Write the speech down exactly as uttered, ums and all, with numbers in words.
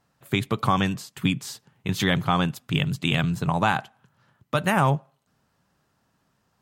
Facebook comments, tweets, Instagram comments, P Ms, D Ms, and all that. But now,